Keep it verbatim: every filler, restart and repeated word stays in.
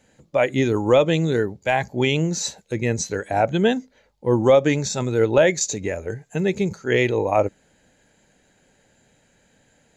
by either rubbing their back wings against their abdomen or rubbing some of their legs together, and they can create a lot of